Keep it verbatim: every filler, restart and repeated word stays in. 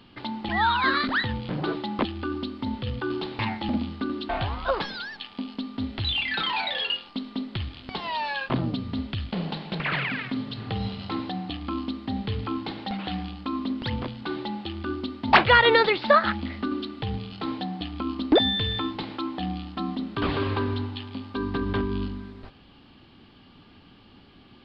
I got another sock!